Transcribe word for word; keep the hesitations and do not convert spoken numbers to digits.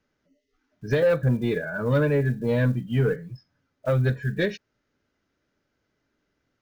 Zaya Pandita eliminated the ambiguities of the traditional